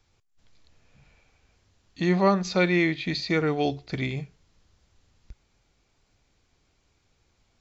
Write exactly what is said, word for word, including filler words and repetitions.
иван царевич и серый волк три